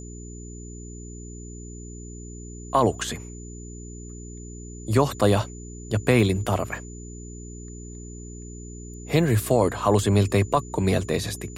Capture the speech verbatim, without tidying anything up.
Aluksi. Johtaja ja peilin tarve. Henry Ford halusi miltei pakkomielteisesti